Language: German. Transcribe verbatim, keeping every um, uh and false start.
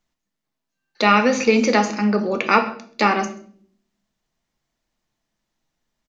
Davis lehnte das Angebot ab, da das